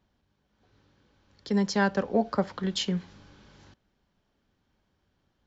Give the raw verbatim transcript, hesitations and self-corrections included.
кинотеатр окко включи